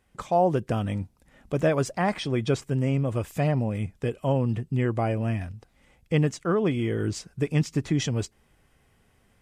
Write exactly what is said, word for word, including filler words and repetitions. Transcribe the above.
called it Dunning, but that was actually just the name of a family that owned nearby land. In its early years, the institution was